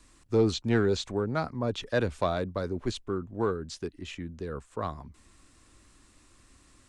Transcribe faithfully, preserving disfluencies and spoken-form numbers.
Those nearest were not much edified by the whispered words that issued therefrom.